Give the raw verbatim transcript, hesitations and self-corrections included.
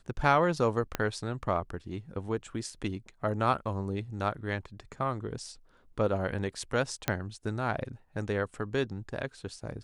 The powers over person and property of which we speak are not only not granted to Congress, but are in express terms denied, and they are forbidden to exercise